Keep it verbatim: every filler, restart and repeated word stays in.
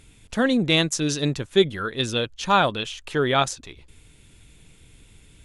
Turning dances into figure is a childish curiosity.